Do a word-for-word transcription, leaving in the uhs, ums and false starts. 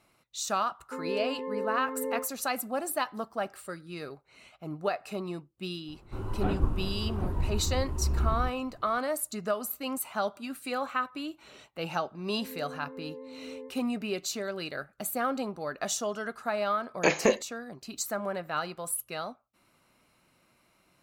Shop, create, relax, exercise. What does that look like for you? And what can you be? Can you be more patient, kind, honest? Do those things help you feel happy? They help me feel happy. Can you be a cheerleader, a sounding board, a shoulder to cry on, or a teacher and teach someone a valuable skill?